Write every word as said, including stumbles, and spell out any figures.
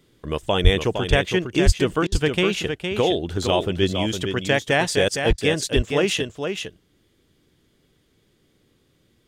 From a financial protection is diversification. Gold has often been used to protect assets against inflation.